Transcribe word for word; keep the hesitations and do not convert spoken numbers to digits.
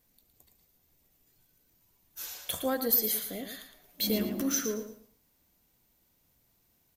Trois de ses frères, Pierre Bouchot.